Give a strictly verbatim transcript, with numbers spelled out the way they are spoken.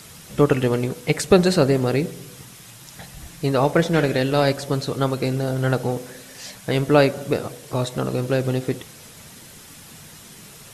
Total revenue. Expenses அதே மாதிரி இந்த ஆப்ரேஷன் நடக்கிற எல்லா எக்ஸ்பென்ஸும் நமக்கு என்ன நடக்கும், எம்ப்ளாயி காஸ்ட் நடக்கும், எம்ப்ளாயி பெனிஃபிட்,